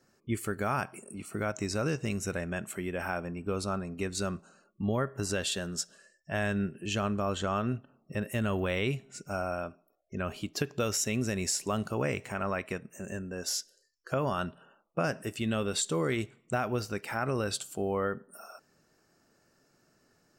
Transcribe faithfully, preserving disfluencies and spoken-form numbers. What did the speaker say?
you forgot, you forgot these other things that I meant for you to have. And he goes on and gives them more possessions. And Jean Valjean, in, in a way, uh, you know, he took those things and he slunk away, kind of like in, in this koan. But if you know the story, that was the catalyst for uh,